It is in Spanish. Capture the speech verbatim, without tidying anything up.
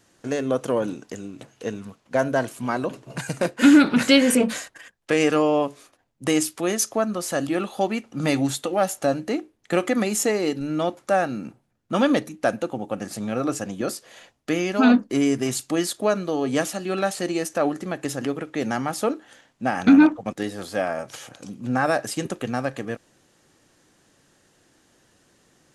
el, el otro, el, el, el Gandalf malo. Ujú, sí, sí, sí. Pero después, cuando salió el Hobbit, me gustó bastante. Creo que me hice no tan... No me metí tanto como con El Señor de los Anillos, pero Ujú, eh, después cuando ya salió la serie, esta última que salió creo que en Amazon, nada, no, no, ujú. como te dices, o sea, pf, nada, siento que nada que ver.